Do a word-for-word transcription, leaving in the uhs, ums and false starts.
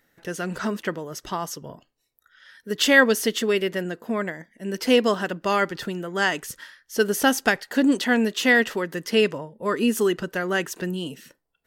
as uncomfortable as possible. The chair was situated in the corner, and the table had a bar between the legs, so the suspect couldn't turn the chair toward the table or easily put their legs beneath.